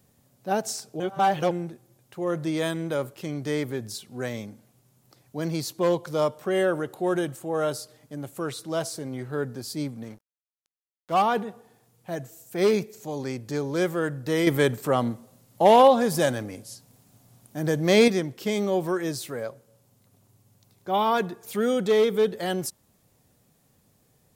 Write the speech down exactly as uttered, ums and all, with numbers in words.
That's what happened toward the end of King David's reign. When he spoke the prayer recorded for us in the first lesson you heard this evening. God had faithfully delivered David from all his enemies and had made him king over Israel. God, through David and